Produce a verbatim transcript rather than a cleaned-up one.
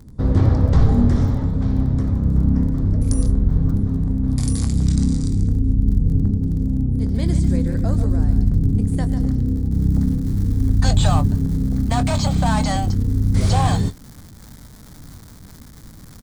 Administrator override accepted. Good job. Now get inside and... Damn.